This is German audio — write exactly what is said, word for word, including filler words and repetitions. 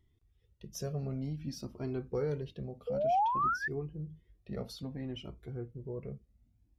Die Zeremonie wies auf eine bäuerlich-demokratische Tradition hin, die auf Slowenisch abgehalten wurde.